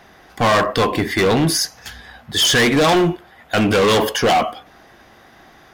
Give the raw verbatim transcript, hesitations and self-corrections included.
Partoki Films, The Shakedown and The Love Trap.